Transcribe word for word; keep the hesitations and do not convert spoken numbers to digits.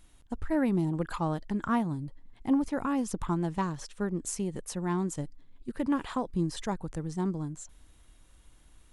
A prairie man would call it an island, and with your eyes upon the vast verdant sea that surrounds it, you could not help being struck with the resemblance.